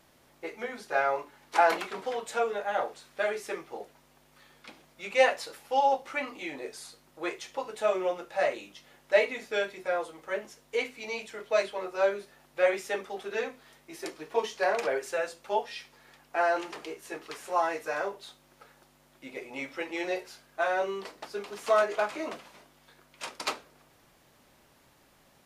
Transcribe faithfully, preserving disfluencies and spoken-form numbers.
it moves down and you can pull the toner out. Very simple. You get four print units which put the toner on the page. They do thirty thousand prints. If you need to replace one of those, very simple to do. You simply push down where it says push and it simply slides out. You get your new print units and simply slide it back in.